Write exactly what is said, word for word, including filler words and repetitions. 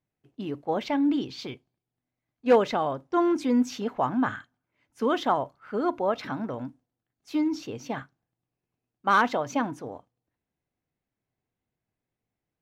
与国殇立誓，右手东军骑黄马，左手河伯长龙，军斜向，马首向左。